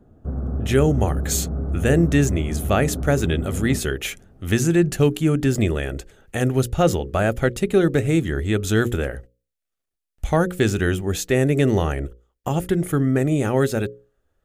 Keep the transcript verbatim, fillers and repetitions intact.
Joe Marks, then Disney's vice president of research, visited Tokyo Disneyland and was puzzled by a particular behavior he observed there. Park visitors were standing in line, often for many hours at a time.